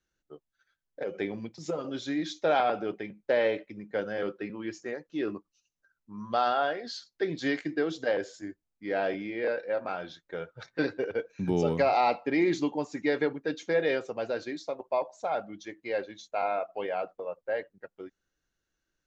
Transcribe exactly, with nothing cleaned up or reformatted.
É, eu tenho muitos anos de estrada, eu tenho técnica, né? Eu tenho isso, tenho aquilo. Mas tem dia que Deus desce. E aí é, é a mágica. Só que Boa. a, a atriz não conseguia ver muita diferença, mas a gente está no palco, sabe? O dia que a gente está apoiado pela técnica, pela